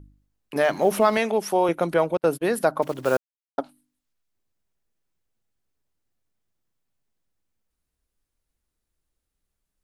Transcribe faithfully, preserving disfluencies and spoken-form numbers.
Né? O Flamengo foi campeão quantas vezes da Copa do Brasil?